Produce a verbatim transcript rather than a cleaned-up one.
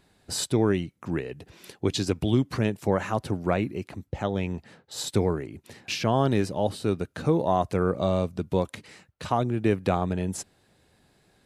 Story Grid, which is a blueprint for how to write a compelling story. Sean is also the co-author of the book Cognitive Dominance.